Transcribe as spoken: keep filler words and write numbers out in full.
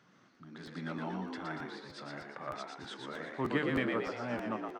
It has been a long time since I have passed this way. Forgive me, but I have not